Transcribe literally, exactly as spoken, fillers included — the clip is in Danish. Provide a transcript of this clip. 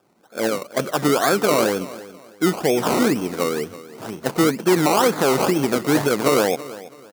Øh, og, og det er aldrig en uforudsigeligt noget. Altså, det, det er meget forudsigeligt at bygge et rød år.